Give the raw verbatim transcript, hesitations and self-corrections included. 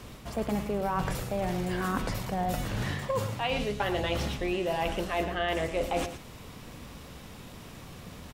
I've taken a few rocks. They are not good. I usually find a nice tree that I can hide behind or get. I